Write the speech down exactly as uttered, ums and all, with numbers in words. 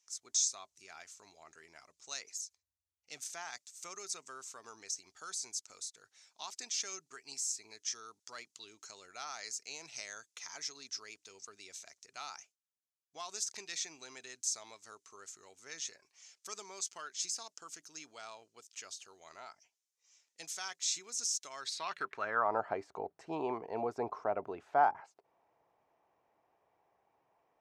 tracks which stop the eye from wandering out of place. In fact, photos of her from her missing persons poster often showed Britney's signature bright blue colored eyes and hair casually draped over the affected eye. While this condition limited some of her peripheral vision, for the most part she saw perfectly well with just her one eye. In fact, she was a star soccer player on her high school team and was incredibly fast.